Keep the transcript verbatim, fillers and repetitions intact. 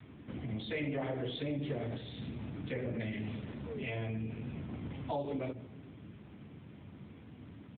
You know, same drivers, same trucks, different names, and ultimately